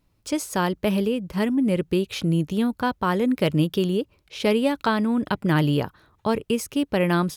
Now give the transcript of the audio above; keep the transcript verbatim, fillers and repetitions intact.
पच्चीस साल पहले धर्मनिरपेक्ष नीतियों का पालन करने के लिए शरिया कानून अपना लिया और इसके परिणामस्वरूप